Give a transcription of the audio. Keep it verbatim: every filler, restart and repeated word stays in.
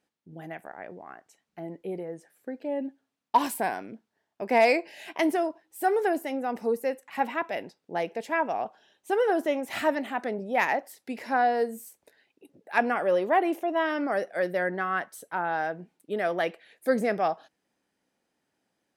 whenever I want. And it is freaking awesome. Okay. And so some of those things on Post-its have happened, like the travel. Some of those things haven't happened yet because I'm not really ready for them, or, or they're not, uh, you know, like, for example,